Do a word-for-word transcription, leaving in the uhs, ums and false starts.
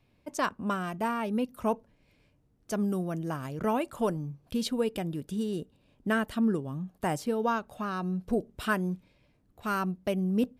จะมาได้ไม่ครบจำนวนหลายร้อยคนที่ช่วยกันอยู่ที่หน้าถ้ำหลวงแต่เชื่อว่าความผูกพันความเป็นมิตร